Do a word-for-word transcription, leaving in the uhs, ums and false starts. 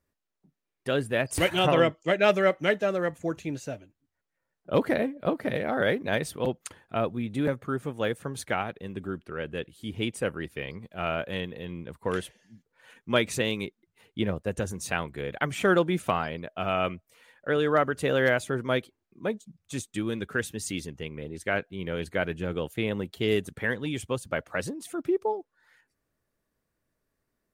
Does that sound... right now they're up? Right now they're up. Right now they're up fourteen to seven. Okay. Okay. All right. Nice. Well, uh, we do have proof of life from Scott in the group thread that he hates everything, uh, and and of course, Mike saying, you know, that doesn't sound good. I'm sure it'll be fine. Um, earlier, Robert Taylor asked for Mike. Mike's just doing the Christmas season thing, man. He's got, you know, he's got to juggle family, kids. Apparently, you're supposed to buy presents for people.